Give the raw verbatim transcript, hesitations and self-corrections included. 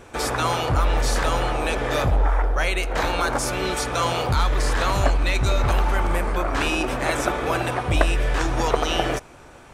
Stone, I'm a stone nigga. Write it on my tombstone. I was stone nigga. Don't remember me as I wanna be. New Orleans.